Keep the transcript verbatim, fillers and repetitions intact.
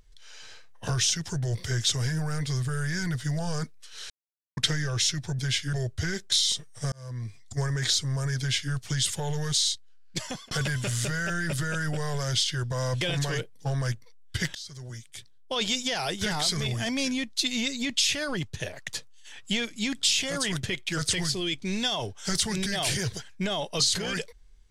our Super Bowl picks. So hang around to the very end if you want. We'll tell you our Super Bowl this year Bowl picks. Um, if you want to make some money this year, please follow us. I did very, very well last year, Bob, on my, on my picks of the week. Well, yeah, yeah. I mean, I mean, you you, you cherry picked. You you cherry picked your picks what, of the week. No, that's what good no, gambling. No, a Sorry. good